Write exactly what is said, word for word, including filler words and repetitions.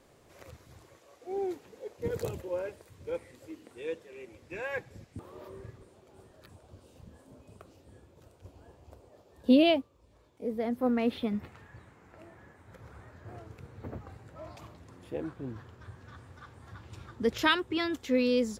Oeh, okay, well, boys. Look, you see the dirt already. Dirt! Here is the information. Champion. The champion trees